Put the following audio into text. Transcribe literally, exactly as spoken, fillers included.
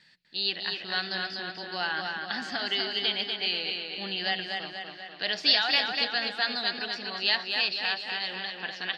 ir ayudándonos un poco a, a sobrevivir en este universo. Pero sí, ahora que estoy pensando en mi próximo viaje, ya sé algunas personas